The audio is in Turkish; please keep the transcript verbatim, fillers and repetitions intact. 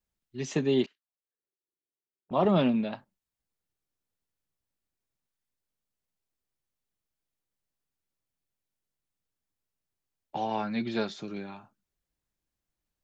Lise değil. Var mı önünde? Aa, ne güzel soru ya.